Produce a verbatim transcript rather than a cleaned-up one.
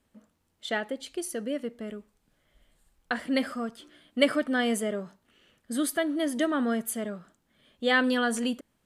Šátečky sobě vyperu. Ach, nechoď, nechoď na jezero. Zůstaň dnes doma, moje dcero. Já měla zlít